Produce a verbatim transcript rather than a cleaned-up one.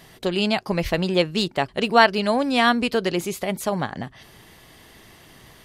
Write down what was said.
Sottolinea come famiglia e vita riguardino ogni ambito dell'esistenza umana.